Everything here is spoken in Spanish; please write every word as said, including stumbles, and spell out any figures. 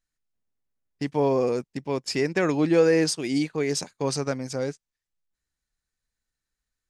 Tipo, tipo, siente orgullo de su hijo y esas cosas también, ¿sabes?